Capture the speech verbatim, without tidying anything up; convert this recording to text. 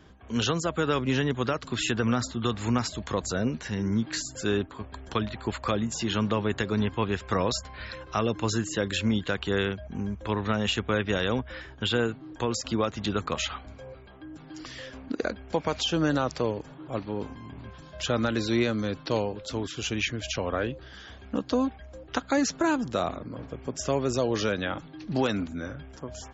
Rząd zapowiada obniżenie podatków z siedemnastu do dwunastu procent. Nikt z polityków koalicji rządowej tego nie powie wprost, ale opozycja grzmi i takie porównania się pojawiają, że Polski Ład idzie do kosza. No jak popatrzymy na to albo przeanalizujemy to, co usłyszeliśmy wczoraj, no to taka jest prawda. No, te podstawowe założenia błędne to